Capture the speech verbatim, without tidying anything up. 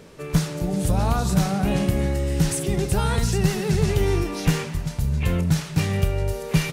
Uważaj, z kim tańczysz.